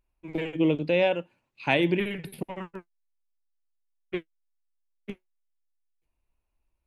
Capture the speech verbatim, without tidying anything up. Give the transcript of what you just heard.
मेरे को लगता है यार हाइब्रिड